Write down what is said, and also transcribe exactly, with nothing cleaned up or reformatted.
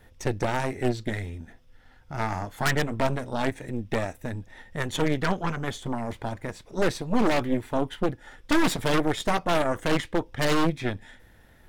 to die is gain. Uh, find an abundant life in death. And, and so you don't want to miss tomorrow's podcast. But listen, we love you folks. Would do us a favor, stop by our Facebook page and